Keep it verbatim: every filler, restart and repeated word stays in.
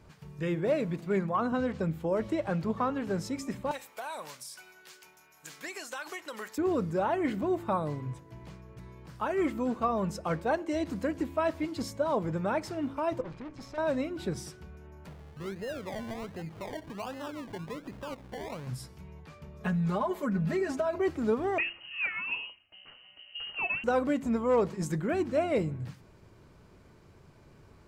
They weigh between one hundred forty and two hundred sixty-five pounds. The biggest dog breed number two, the Irish Wolfhound. Irish Wolfhounds are twenty-eight to thirty-five inches tall with a maximum height of thirty-seven inches. They weigh one hundred twelve to one hundred eighty-five pounds. And now for the biggest dog breed in the world. The dog breed in the world is the Great Dane.